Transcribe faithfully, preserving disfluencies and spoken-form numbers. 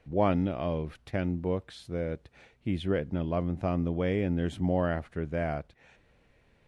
one of ten books that he's written, eleventh on the way, and there's more after that.